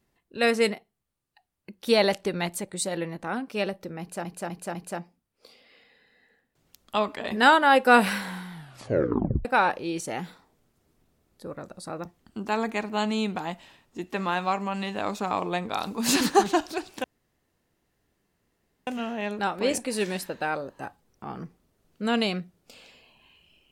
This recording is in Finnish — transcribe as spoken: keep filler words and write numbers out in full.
löysin kielletty metsäkyselyn, ja tämä on kielletty metsä, metsä, metsä, metsä. Okei. Okay. Nämä on aika, aika easy suurelta osalta. Tällä kertaa niin päin. Sitten mä en varmaan niitä osaa ollenkaan, kun sanotaan. No, no viisi kysymystä tältä on. No niin.